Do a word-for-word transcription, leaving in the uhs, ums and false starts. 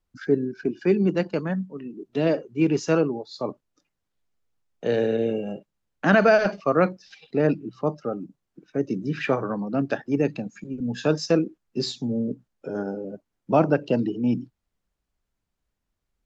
في في الفيلم ده كمان، ده دي رسالة اللي وصلها. آه أنا بقى اتفرجت في خلال الفترة اللي فاتت دي في شهر رمضان تحديدا، كان في مسلسل اسمه آه بردك كان لهنيدي،